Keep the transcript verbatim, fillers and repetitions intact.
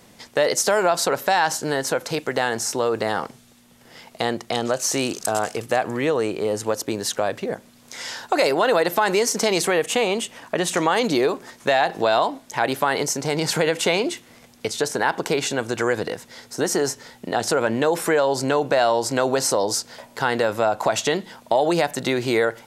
that it started off sort of fast and then it sort of tapered down and slowed down. And, and let's see uh, if that really is what's being described here. Okay, well anyway, to find the instantaneous rate of change, I just remind you that, well, how do you find instantaneous rate of change? It's just an application of the derivative. So this is sort of a no frills, no bells, no whistles kind of uh, question. All we have to do here